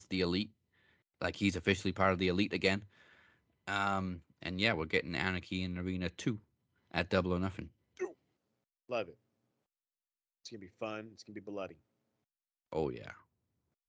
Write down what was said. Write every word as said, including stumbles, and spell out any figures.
the elite. Like, he's officially part of the elite again. Um, and yeah, we're getting Anarchy in Arena two at Double or Nothing. Love it. It's going to be fun. It's going to be bloody. Oh, yeah.